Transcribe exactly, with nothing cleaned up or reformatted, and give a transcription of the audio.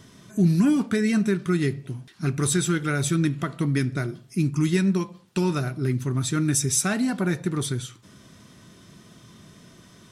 un nuevo expediente del proyecto al proceso de declaración de impacto ambiental, incluyendo toda la información necesaria para este proceso.